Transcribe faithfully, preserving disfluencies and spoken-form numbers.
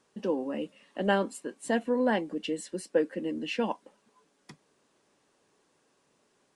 doorway announced that several languages were spoken in the shop.